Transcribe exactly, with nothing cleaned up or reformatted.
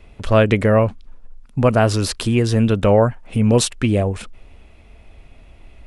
replied the girl, but as his key is in the door, he must be out.